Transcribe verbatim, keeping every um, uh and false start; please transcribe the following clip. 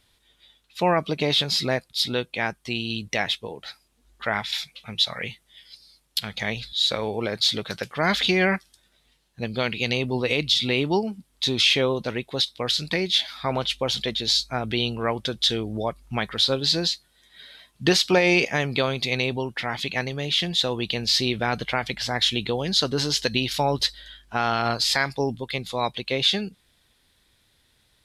For applications, let's look at the dashboard graph. I'm sorry. Okay, so let's look at the graph here. And I'm going to enable the edge label to show the request percentage, how much percentage is uh, being routed to what microservices. Display, I'm going to enable traffic animation so we can see where the traffic is actually going. So this is the default uh, sample book info application.